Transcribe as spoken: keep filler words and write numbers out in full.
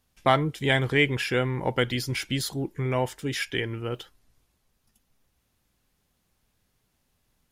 Spannend wie ein Regenschirm, ob er diesen Spießrutenlauf durchstehen wird.